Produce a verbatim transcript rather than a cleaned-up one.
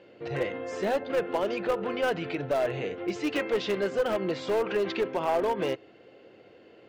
है। सेहत में पानी का बुनियादी किरदार है। इसी के पेश नजर हमने सोल्ट रेंज के पहाड़ों में